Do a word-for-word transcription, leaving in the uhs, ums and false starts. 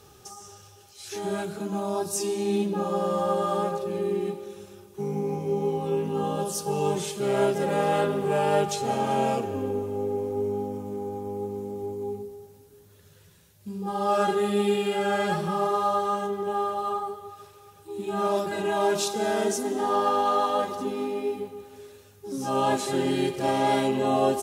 Všechno címaty, půlnoc po štědrém večeru. Marie Hanna, jak račte znati, zašlijte noc